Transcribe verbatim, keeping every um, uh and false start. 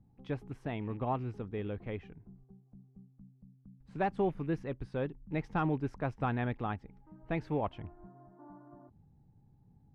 just the same, regardless of their location. So that's all for this episode. Next time we'll discuss dynamic lighting. Thanks for watching.